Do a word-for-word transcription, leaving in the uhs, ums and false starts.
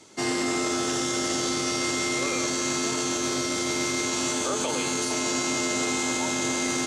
Hercules.